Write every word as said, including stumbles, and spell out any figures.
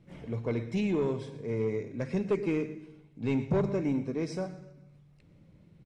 los colectivos, eh, la gente que le importa, le interesa